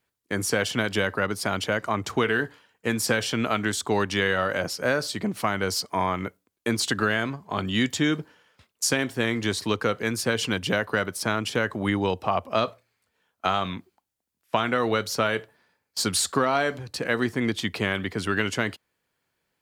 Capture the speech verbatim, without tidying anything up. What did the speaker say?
In Session at Jackrabbit Soundcheck. On Twitter, In Session underscore J R S S. You can find us on Instagram, on YouTube. Same thing, just look up In Session at Jackrabbit Soundcheck. We will pop up. Um, find our website. Subscribe to everything that you can, because we're going to try and